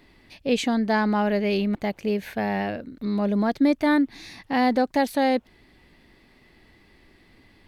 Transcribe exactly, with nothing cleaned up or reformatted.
ایشان در مورد این تکلیف معلومات میتن. دکتر صاحب